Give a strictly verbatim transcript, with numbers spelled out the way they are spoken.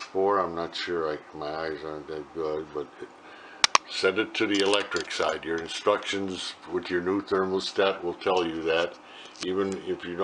for. I'm not sure, I, my eyes aren't that good, but it, set it to the electric side. Your instructions with your new thermostat will tell you that, even if you don't